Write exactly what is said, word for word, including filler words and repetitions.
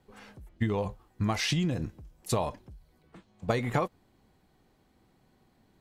für Maschinen. So, bei gekauft.